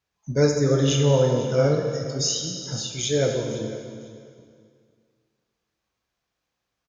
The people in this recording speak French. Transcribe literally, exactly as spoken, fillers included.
Base des religions orientales est aussi un sujet abordé.